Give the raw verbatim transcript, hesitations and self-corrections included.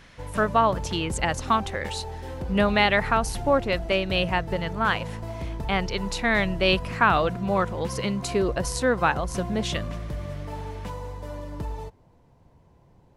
frivolities as haunters, no matter how sportive they may have been in life, and in turn they cowed mortals into a servile submission.